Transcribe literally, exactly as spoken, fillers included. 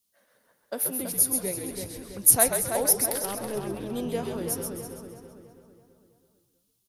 öffentlich zugänglich und zeigt ausgegrabene Ruinen der Häuser.